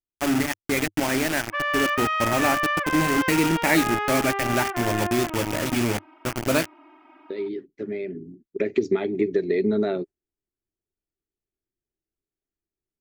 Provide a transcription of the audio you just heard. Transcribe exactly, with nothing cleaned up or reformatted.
ليها احتياجات معينة عشان تقدر توفرها لها عشان تاخد منها الإنتاج اللي أنت عايزه، سواء بقى كان لحم ولا بيض ولا أي نوع، واخد بالك؟ زي تمام، مركّز معاك جدًا لإن أنا